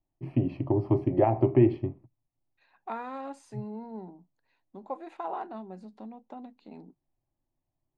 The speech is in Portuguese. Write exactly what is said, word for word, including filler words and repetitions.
Fish, como se fosse gato ou peixe? Ah, sim. Nunca ouvi falar, não, mas eu tô anotando aqui.